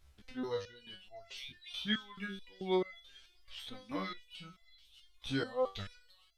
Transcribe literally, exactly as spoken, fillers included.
Приложение творческих сил Листулова становится театр.